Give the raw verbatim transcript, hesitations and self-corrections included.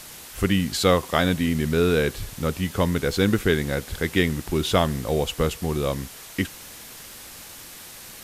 Fordi så regner de egentlig med, at når de kommer med deres anbefalinger, at regeringen vil bryde sammen over spørgsmålet om